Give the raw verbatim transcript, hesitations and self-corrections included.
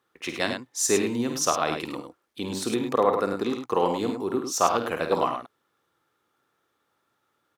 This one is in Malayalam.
രക്ഷിക്കാൻ സെലിനിയം സഹായിക്കുന്നു. ഇൻസുലിൻ പ്രവർത്തനത്തിൽ ക്രോമിയം ഒരു സഹഘടകമാണ്.